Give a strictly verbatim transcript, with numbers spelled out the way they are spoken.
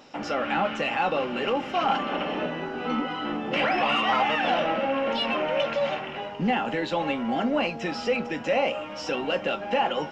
are out to have a little fun. Now there's only one way to save the day, so let the battle